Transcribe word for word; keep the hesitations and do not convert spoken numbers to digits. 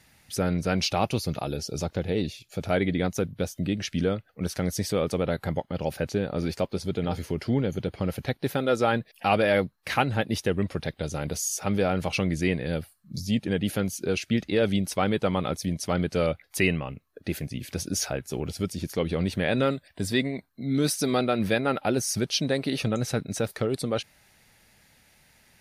seinen, seinen Status und alles. Er sagt halt, hey, ich verteidige die ganze Zeit die besten Gegenspieler und es klang jetzt nicht so, als ob er da keinen Bock mehr drauf hätte. Also ich glaube, das wird er nach wie vor tun. Er wird der Point-of-Attack-Defender sein, aber er kann halt nicht der Rim-Protector sein. Das haben wir einfach schon gesehen. Er sieht in der Defense, er spielt eher wie ein zwei Meter Mann als wie ein zwei Meter zehn Mann defensiv. Das ist halt so. Das wird sich jetzt, glaube ich, auch nicht mehr ändern. Deswegen müsste man dann, wenn dann, alles switchen, denke ich. Und dann ist halt ein Seth Curry zum Beispiel